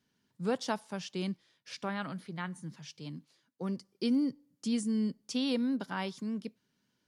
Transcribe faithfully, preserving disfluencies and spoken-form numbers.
Wirtschaft verstehen, Steuern und Finanzen verstehen. Und in diesen Themenbereichen gibt